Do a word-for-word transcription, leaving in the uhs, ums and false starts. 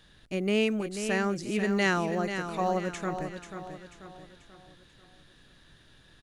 a name which name sounds which even sounds now even like now the call of a trumpet.